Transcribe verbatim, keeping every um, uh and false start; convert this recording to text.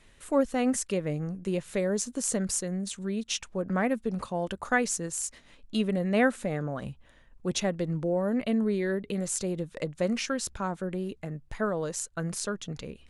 For Thanksgiving, the affairs of the Simpsons reached what might have been called a crisis, even in their family, which had been born and reared in a state of adventurous poverty and perilous uncertainty.